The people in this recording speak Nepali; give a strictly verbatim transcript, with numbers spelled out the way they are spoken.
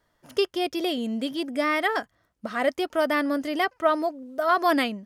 अर्की केटीले हिन्दी गीत गाएर भारतीय प्रधानमन्त्रीलाई प्रमुग्ध बनाइन्।